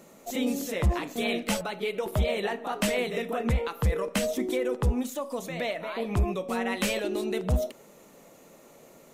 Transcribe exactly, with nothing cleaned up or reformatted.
Sin ser aquel caballero fiel al papel del cual me aferro, pienso y quiero con mis ojos ver un mundo paralelo en donde busco